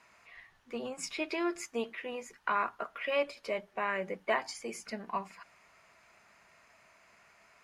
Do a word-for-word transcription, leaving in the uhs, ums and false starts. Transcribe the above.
The Institute's degrees are accredited by the Dutch system of